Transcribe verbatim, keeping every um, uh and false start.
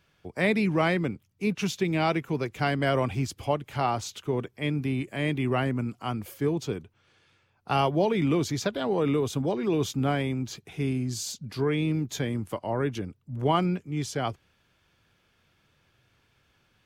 Well, Andy Raymond, interesting article that came out on his podcast called Andy, Andy Raymond Unfiltered. Uh, Wally Lewis, he sat down with Wally Lewis, and Wally Lewis named his dream team for Origin. One New South